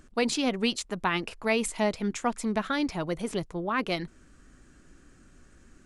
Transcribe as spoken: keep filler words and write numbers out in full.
When she had reached the bank, Grace heard him trotting behind her with his little wagon.